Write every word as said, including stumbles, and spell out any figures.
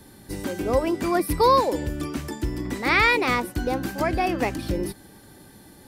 They're going to a school. The man asked them for directions.